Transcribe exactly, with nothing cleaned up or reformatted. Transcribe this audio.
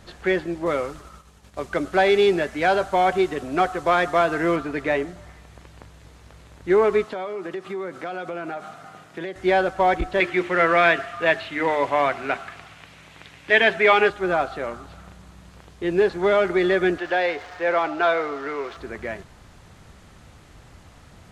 this present world of complaining that the other party did not abide by the rules of the game, you will be told that if you were gullible enough to let the other party take you for a ride, that's your hard luck. Let us be honest with ourselves. In this world we live in today, there are no rules to the game.